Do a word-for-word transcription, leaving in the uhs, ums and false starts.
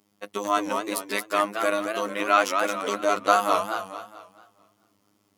ਤੁਹਾਨੂੰ ਇਸ ਤੇ ਕੰਮ ਕਰਨ ਤੋਂ ਨਿਰਾਸ਼ ਕਰਨ ਤੋਂ ਡਰਦਾ ਹਾਂ।